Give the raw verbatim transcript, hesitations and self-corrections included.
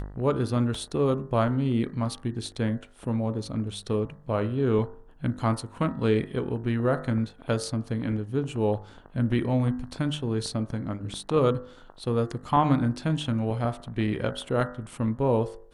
What is understood by me must be distinct from what is understood by you, and consequently it will be reckoned as something individual and be only potentially something understood, so that the common intention will have to be abstracted from both